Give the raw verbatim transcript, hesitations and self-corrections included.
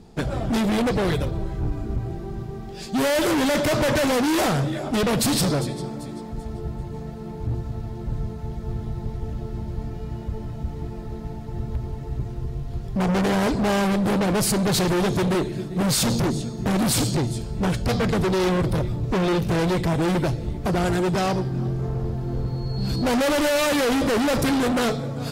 നീ വീണു പോയത്, ഏത് വിലക്കപ്പെട്ടതല്ല നീ ഭക്ഷിച്ചത്. നമ്മുടെ ആത്മാവിന്റെ മനസ്സിന്റെ ശരീരത്തിന്റെ വിശുദ്ധി പരിശുദ്ധി നഷ്ടപ്പെട്ടതിനെ ഓർത്ത് ഉള്ളിൽ തേങ്ങി കരയുക. അതാണ് അനുതാപം. നല്ലവരായ ഈ ദൈവത്തിൽ നിന്ന്